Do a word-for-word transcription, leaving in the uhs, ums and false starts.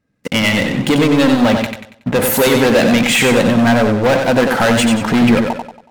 and giving them like the flavor that makes sure that no matter what other cards you include, you're